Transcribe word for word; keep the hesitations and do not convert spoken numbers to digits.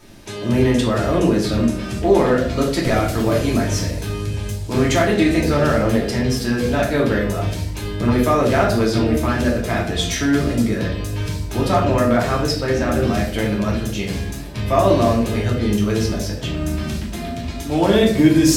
and lean into our own wisdom, or look to God for what He might say. When we try to do things on our own, it tends to not go very well. When we follow God's wisdom, we find that the path is true and good. We'll talk more about how this plays out in life during the month of June. Follow along, and we hope you enjoy this message. Morning, good to see you.